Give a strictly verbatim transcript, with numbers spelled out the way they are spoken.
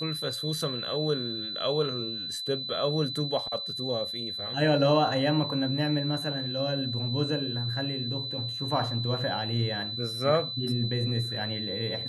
كل الفسفوسه من اول اول ستيب، اول طوبه حطيتوها فيه، فاهم؟ ايوه، اللي هو ايام ما كنا بنعمل مثلا اللي هو البروبوزال اللي هنخلي الدكتور تشوفه عشان توافق عليه يعني. بالظبط. دي البيزنس يعني، ال-